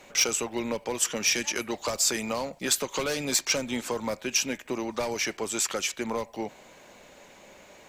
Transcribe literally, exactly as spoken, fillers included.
przez ogólnopolską sieć edukacyjną. Jest to kolejny sprzęt informatyczny, który udało się pozyskać w tym roku